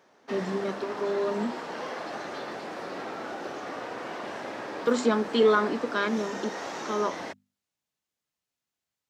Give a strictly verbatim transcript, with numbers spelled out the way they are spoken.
gajinya turun. Terus yang tilang itu kan, yang kalau